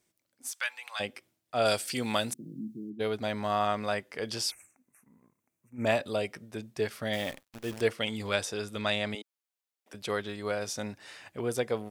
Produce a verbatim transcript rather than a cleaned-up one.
spending like a few months there with my mom. Like I just met like the different the different U S's, the Miami, the Georgia U S, and it was like a